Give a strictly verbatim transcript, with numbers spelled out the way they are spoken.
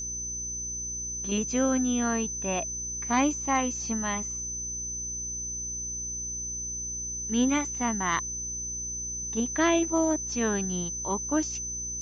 議場において開催します。皆様、議会傍聴にお越し